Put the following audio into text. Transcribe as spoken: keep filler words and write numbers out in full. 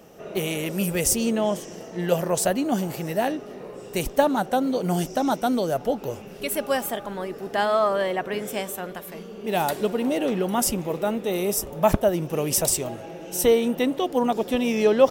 Eh, mis vecinos, los rosarinos en general, te está matando, nos está matando de a poco. ¿Qué se puede hacer como diputado de la provincia de Santa Fe? Mira, lo primero y lo más importante es basta de improvisación. Se intentó por una cuestión ideológica